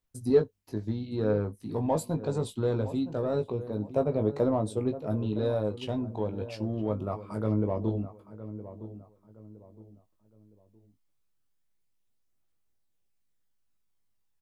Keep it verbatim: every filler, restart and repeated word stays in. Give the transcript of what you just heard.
ديت في في هم اصلا كذا سلاله في تبع. كان بتاع ده كان بيتكلم عن سلاله اني لا تشانج ولا تشو ولا حاجه من اللي بعدهم.